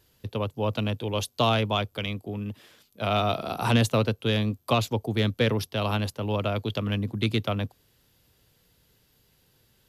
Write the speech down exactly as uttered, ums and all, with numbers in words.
ovat vuotaneet ulos tai vaikka niin kuin äh, hänestä otettujen kasvokuvien perusteella hänestä luodaan joku tämmöinen niin kuin digitaalinen